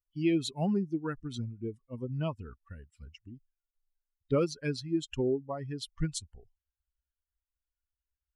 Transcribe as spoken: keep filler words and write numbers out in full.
He is only the representative of another, cried Fledgeby. Does as he is told by his principal.